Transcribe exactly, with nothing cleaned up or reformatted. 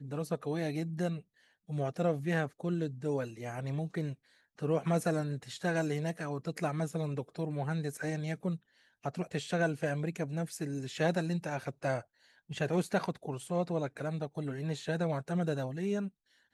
الدراسة قوية جدا ومعترف بيها في كل الدول. يعني ممكن تروح مثلا تشتغل هناك او تطلع مثلا دكتور مهندس ايا يكن، هتروح تشتغل في امريكا بنفس الشهادة اللي انت اخدتها. مش هتعوز تاخد كورسات ولا الكلام ده كله، لان الشهادة معتمدة دوليا